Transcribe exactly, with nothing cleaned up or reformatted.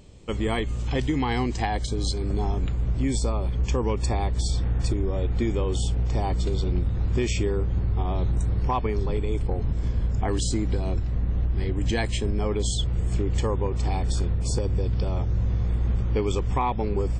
I, I do my own taxes and um, use uh, TurboTax to uh, do those taxes, and this year, uh, probably in late April, I received uh, a rejection notice through TurboTax that said that uh, there was a problem with